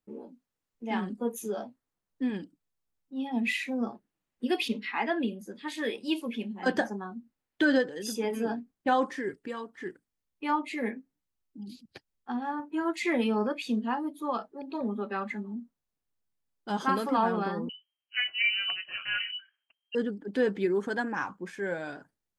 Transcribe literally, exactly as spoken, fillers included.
两个字，嗯，厌世了，一个品牌的名字，它是衣服品牌的名字吗？呃、对对对，鞋子，标志，标志，标志，嗯啊，标志，有的品牌会做用动物做标志吗？呃，很多品牌用动物。对对对，比如说的马不是